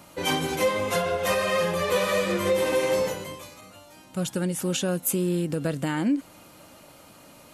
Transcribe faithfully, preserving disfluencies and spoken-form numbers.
Poštovani slušaoci, dobar dan.